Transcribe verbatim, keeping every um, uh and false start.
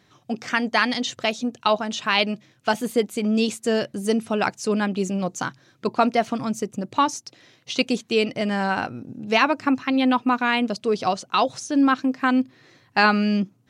und kann dann entsprechend auch entscheiden, was ist jetzt die nächste sinnvolle Aktion an diesem Nutzer. Bekommt er von uns jetzt eine Post? Schicke ich den in eine Werbekampagne nochmal rein, was durchaus auch Sinn machen kann? Ähm,